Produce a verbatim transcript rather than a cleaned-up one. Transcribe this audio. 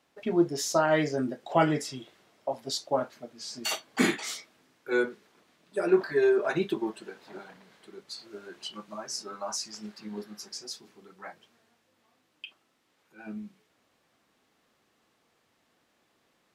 happy with the size and the quality of the squad for this season? um, yeah, look, uh, I need to go to that. Uh, to that. Uh, it's not nice. Uh, last season the team was not successful for the brand. Um,